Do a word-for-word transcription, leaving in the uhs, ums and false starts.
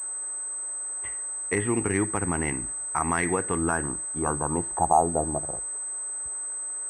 És un riu permanent, amb aigua tot l'any i el de més cabal del Marroc.